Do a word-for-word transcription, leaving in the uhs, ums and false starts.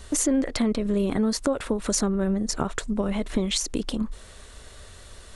listened attentively and was thoughtful for some moments after the boy had finished speaking.